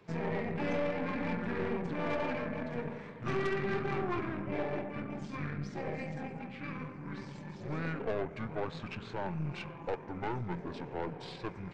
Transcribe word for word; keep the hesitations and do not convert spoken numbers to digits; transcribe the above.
We are Dubai City Sand. At the moment there's about seven